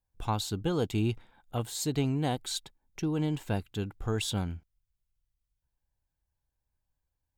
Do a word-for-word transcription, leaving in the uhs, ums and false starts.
possibility of sitting next to an infected person.